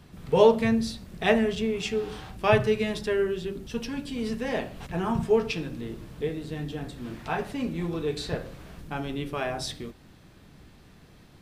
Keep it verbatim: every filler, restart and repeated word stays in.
Balkans, energy issues, fight against terrorism. So Turkey is there. And unfortunately, ladies and gentlemen, I think you would accept, I mean, if I ask you,